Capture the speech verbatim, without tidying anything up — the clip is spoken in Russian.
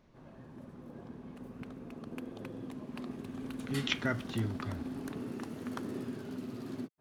Печь-коптилка.